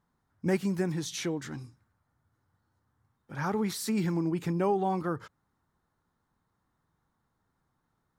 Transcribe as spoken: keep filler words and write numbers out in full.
making them his children. But how do we see him when we can no longer